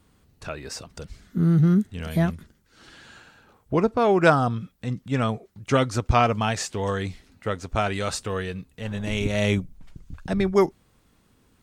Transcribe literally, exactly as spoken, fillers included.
tell you something. Mm-hmm. You know what yep. I mean? What about, um, and you know, drugs are part of my story. Drugs are part of your story. And, and in A A, I mean, we're,